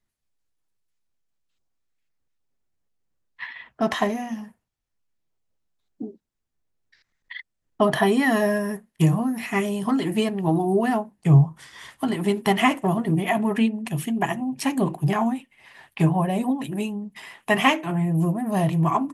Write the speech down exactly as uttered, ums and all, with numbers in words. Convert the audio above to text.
tôi thấy ờ, tôi thấy ờ, kiểu hai huấn luyện viên của em u ấy không, kiểu huấn luyện viên Ten Hag và huấn luyện viên Amorim kiểu phiên bản trái ngược của nhau ấy. Kiểu hồi đấy huấn luyện viên Ten Hag vừa mới về thì mõm,